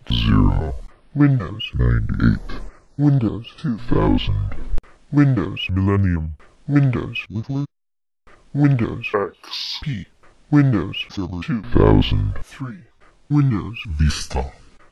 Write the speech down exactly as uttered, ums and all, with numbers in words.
zero, Windows ninety-eight, Windows two thousand, Windows Millennium, Windows Whittler, Windows X P, Windows Server two thousand three, Windows Vista.